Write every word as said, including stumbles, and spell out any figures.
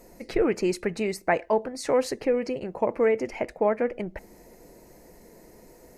Security is produced by Open Source Security Incorporated headquartered in